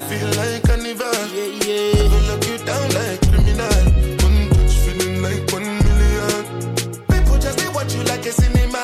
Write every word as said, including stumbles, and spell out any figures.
Feel like carnival, yeah, yeah. Never lock you down like criminal. One touch feeling like one million. People just they watch you like a cinema.